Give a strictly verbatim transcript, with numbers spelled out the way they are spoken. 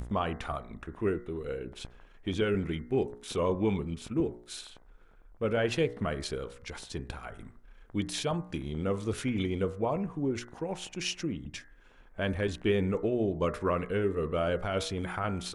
my tongue, to quote the words, his only books are woman's looks. But I checked myself just in time, with something of the feeling of one who has crossed a street and has been all but run over by a passing hansom.